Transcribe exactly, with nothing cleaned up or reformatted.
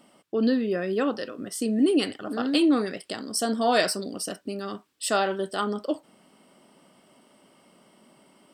Och nu gör jag det då med simningen i alla fall. Mm. En gång i veckan. Och sen har jag som målsättning att köra lite annat också.